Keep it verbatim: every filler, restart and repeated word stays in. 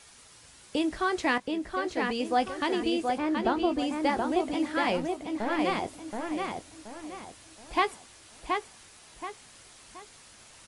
In contrast, in contrast, bees like honeybees like and bumblebees that live in hives or nests. Test, test, test, test.